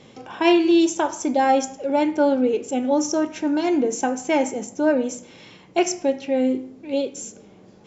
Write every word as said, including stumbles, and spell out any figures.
highly subsidised rental rates and also tremendous success as tourist expatriates